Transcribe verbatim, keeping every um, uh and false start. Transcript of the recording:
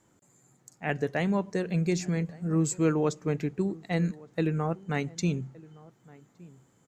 At the time of their engagement, Roosevelt was twenty-two and Eleanor nineteen.